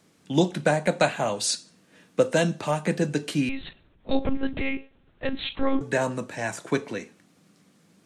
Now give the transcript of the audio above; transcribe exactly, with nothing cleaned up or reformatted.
looked back at the house, but then pocketed the keys, opened the gate, and strode down the path quickly.